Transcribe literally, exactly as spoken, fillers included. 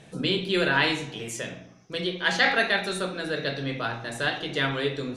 Make your eyes glisten. म्हणजे अशा प्रकारचं स्वप्न जर का तुम्ही पाहत नसाल की ज्यामुळे तुमचं